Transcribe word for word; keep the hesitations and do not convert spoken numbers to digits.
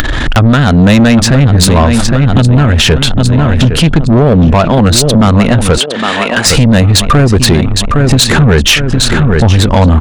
A man may maintain his love and nourish it, and keep it warm by honest manly effort, as he may his probity, his courage, or his honour.